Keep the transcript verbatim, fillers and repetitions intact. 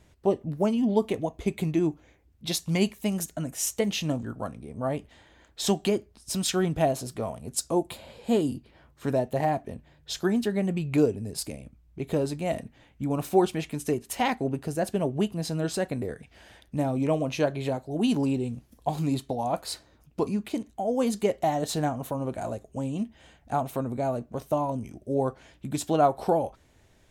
But when you look at what Pick can do, just make things an extension of your running game, right? So get some screen passes going. It's okay for that to happen. Screens are going to be good in this game because, again, you want to force Michigan State to tackle because that's been a weakness in their secondary. Now, you don't want Jackie Jacques Louis leading on these blocks, but you can always get Addison out in front of a guy like Wayne, out in front of a guy like Bartholomew, or you could split out Krull.